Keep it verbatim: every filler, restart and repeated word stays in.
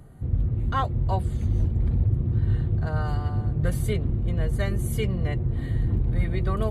out of uh, the scene, in a sense, scene that we, we don't know